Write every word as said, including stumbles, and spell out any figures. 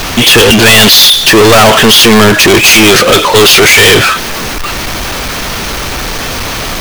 to advance to allow consumer to achieve a closer shave.